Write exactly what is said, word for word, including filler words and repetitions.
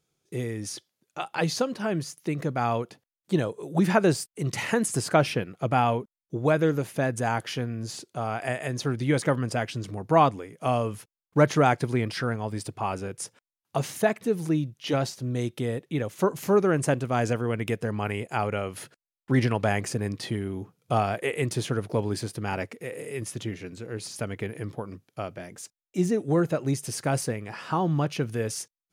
is I sometimes think about, you know, we've had this intense discussion about whether the Fed's actions uh, and, and sort of the U S government's actions more broadly of retroactively insuring all these deposits effectively just make it, you know, f- further incentivize everyone to get their money out of regional banks and into uh, into sort of globally systematic institutions or systemic and important uh, banks. Is it worth at least discussing how much of this